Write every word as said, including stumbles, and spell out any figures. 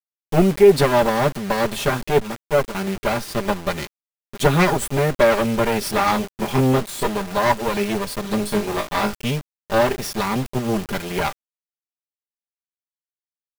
उनके जवाबात बादशाह के मक्का जाने का सबब बने, जहां उसने पैगंबर इस्लाम मोहम्मद सल्लल्लाहु अलैहि वसल्लम से मुलाकात की और इस्लाम कबूल कर लिया।